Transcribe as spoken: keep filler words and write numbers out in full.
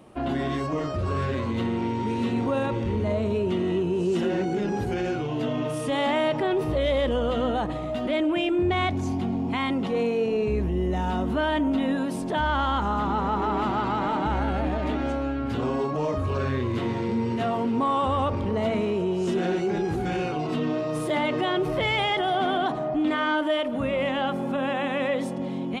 We were playing, we were playing second fiddle, second fiddle. Then we met and gave love a new start. No more playing, no more playing second fiddle, second fiddle. Now that we're first